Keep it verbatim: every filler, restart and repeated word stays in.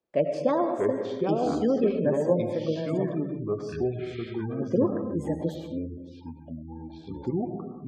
Качался, качался и щурил на солнце глаза. Вдруг из-за кустей. Вдруг